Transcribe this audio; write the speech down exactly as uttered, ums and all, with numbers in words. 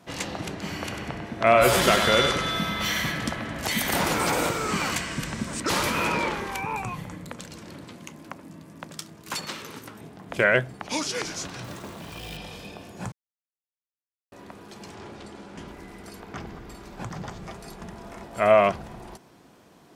Uh, this is not good. Okay. Oh, Jesus. Uh.